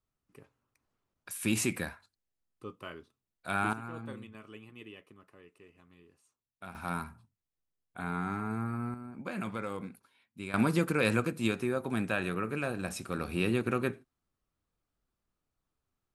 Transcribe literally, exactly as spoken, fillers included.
Física. Total. Física o Ah, terminar la ingeniería que no acabé, que dejé a medias. ajá. Ah, bueno, pero digamos, yo creo, es lo que te- yo te iba a comentar. Yo creo que la, la psicología, yo creo que